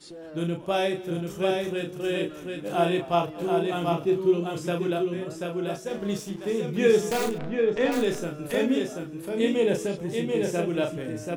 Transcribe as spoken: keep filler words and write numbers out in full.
de ne pas être très, très, très, très, aller partout, aller inviter tout le monde, ça vous la, ça vous la simplicité. Dieu, Dieu aime les saintes familles, aimer la simplicité, ça vous la fait.